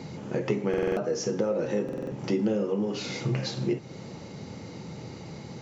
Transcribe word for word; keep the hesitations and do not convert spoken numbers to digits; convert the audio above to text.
I take my bath, I sat down, I had dinner almost, that's a bit